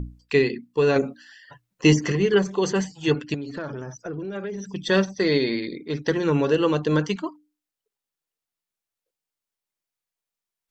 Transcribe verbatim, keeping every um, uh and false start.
que puedan describir las cosas y optimizarlas. ¿Alguna vez escuchaste el término modelo matemático?